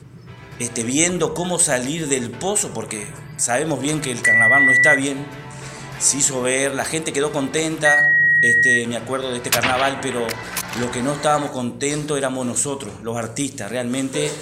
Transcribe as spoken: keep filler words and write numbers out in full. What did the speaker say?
este, viendo cómo salir del pozo, porque sabemos bien que el carnaval no está bien. Se hizo ver, la gente quedó contenta, este, me acuerdo de este carnaval, pero lo que no estábamos contentos éramos nosotros, los artistas, realmente.